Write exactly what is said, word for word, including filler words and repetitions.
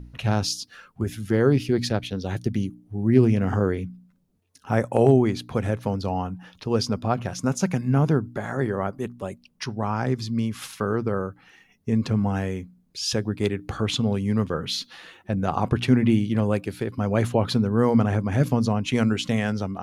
podcasts, with very few exceptions, I have to be really in a hurry. I always put headphones on to listen to podcasts. And that's like another barrier. It like drives me further into my segregated personal universe. And the opportunity, you know, like if, if my wife walks in the room and I have my headphones on, she understands I'm